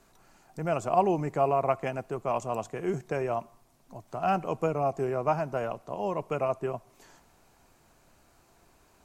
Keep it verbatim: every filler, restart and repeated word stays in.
Niin meillä on se alu, mikä ollaan rakennettu, joka osaa laskea yhteen ja ottaa AND-operaatio ja vähentää ja ottaa OR-operaatio.